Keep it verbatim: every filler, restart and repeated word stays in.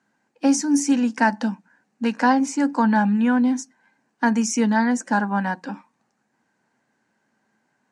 Es un silicato de calcio con aniones adicionales carbonato.